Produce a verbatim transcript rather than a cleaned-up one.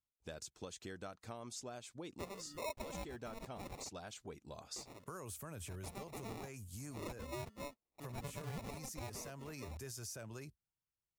That's plushcare.com slash weight loss. plushcare.com slash weight loss. Burrow's furniture is built for the way you live. From ensuring easy assembly and disassembly